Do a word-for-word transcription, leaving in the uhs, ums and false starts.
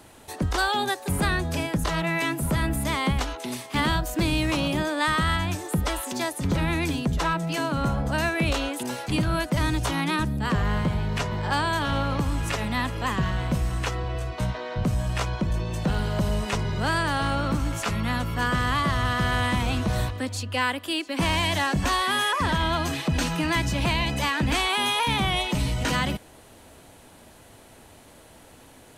Glow that the sun gives right around sunset helps me realize this is just a journey. Drop your worries, you are gonna turn out fine. Oh, turn out fine. Oh, oh, turn out fine. But you gotta keep your head up. Oh, you can let your hair down. Hey, you gotta